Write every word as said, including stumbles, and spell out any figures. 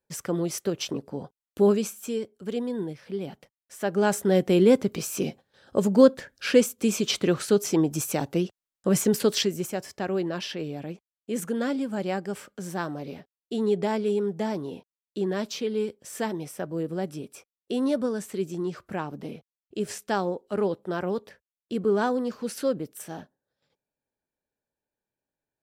источнику — повести временных лет. Согласно этой летописи, в год шесть тысяч триста семидесятый — восемьсот шестьдесят второй нашей эры изгнали варягов за море и не дали им дани, и начали сами собой владеть. И не было среди них правды, и встал род на род, и была у них усобица.